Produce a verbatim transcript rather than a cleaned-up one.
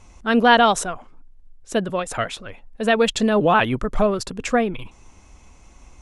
I'm glad also, said the voice harshly, as I wish to know why you propose to betray me.